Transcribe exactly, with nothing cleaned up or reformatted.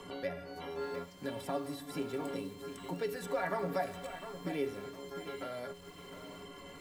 Pera. Não, saldo insuficiente, eu não tenho. Competição escolar, vamos, vai. Beleza. Uh...